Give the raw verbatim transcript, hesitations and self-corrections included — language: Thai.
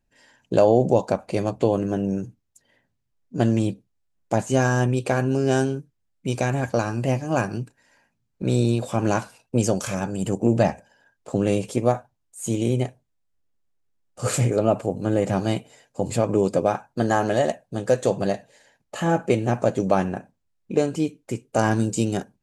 แล้วบวกกับเกมออฟโธรนมันมันมีปรัชญามีการเมืองมีการหักหลังแทงข้างหลังมีความรักมีสงครามมีทุกรูปแบบผมเลยคิดว่าซีรีส์เนี่ยเพอร์เฟกต์สำหรับผมมันเลยทำให้ผมชอบดูแต่ว่ามันนานมาแล้วแหละมันก็จบมาแล้วถ้าเป็นณปัจจุบันอะเรื่องที่ติดตามจริงๆอะ